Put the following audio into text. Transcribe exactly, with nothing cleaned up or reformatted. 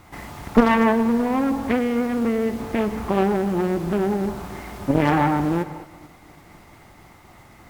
Como